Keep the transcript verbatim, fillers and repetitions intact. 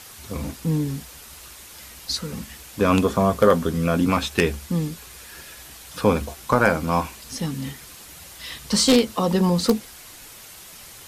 うん、うん、そうよね。でアンドサマークラブになりまして、うん、そうね、こっからやな。そうやね。私あでもそ